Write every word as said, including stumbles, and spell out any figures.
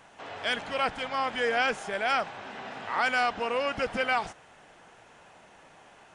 الكرة الماضية. يا سلام على برودة الأعصاب.